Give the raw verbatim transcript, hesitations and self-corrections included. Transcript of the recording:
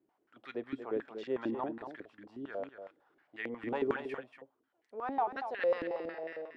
tout au début sur les clichés, et maintenant, qu'est-ce que tu dis, il euh, y a une vraie évolution. Ouais, en fait, euh,